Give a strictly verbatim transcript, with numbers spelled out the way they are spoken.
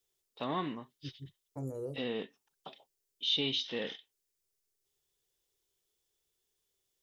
Tamam mı? Anladım. Ee, şey işte